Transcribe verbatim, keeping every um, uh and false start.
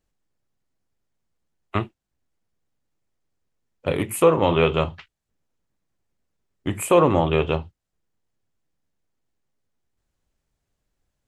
Hı? E, üç soru mu oluyordu? Üç soru mu oluyordu?